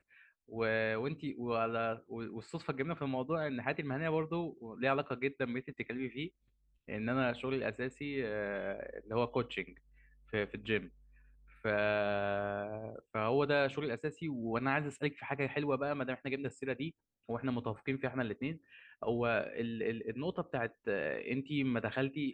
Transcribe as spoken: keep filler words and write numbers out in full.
و... وانتي وعلى والصدفه الجميله في الموضوع ان حياتي المهنيه برضو ليها علاقه جدا باللي انت بتتكلمي فيه. ان انا شغلي الاساسي آه، اللي هو كوتشنج في في الجيم. ف... فهو ده شغلي الاساسي. وانا عايز اسالك في حاجه حلوه بقى ما دام احنا جبنا السيره دي واحنا متفقين فيها احنا الاثنين. هو ال... ال... النقطه بتاعت انت ما دخلتي